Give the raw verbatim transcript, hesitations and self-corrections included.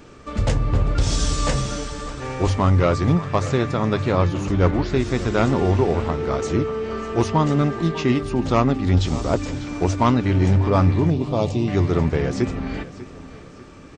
Osman Gazi'nin hasta yatağındaki arzusuyla Bursa'yı fetheden oğlu Orhan Gazi, Osmanlı'nın ilk şehit sultanı birinci Murat, Osmanlı Birliği'ni kuran Rumeli Fatihi Yıldırım Beyazıt,